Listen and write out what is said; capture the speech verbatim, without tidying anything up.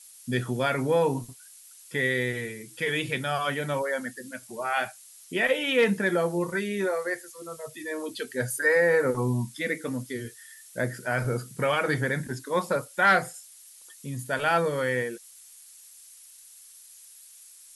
de jugar WoW, que, que dije, no, yo no voy a meterme a jugar. Y ahí entre lo aburrido, a veces uno no tiene mucho que hacer o quiere como que a- a- probar diferentes cosas, estás instalado el